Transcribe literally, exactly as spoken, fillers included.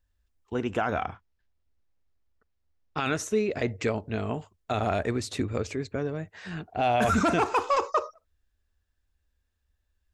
Lady Gaga. Honestly, I don't know. Uh, it was two posters, by the way. Uh,